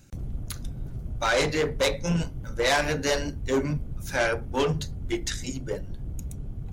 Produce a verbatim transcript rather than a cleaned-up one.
Beide Becken werden im Verbund betrieben.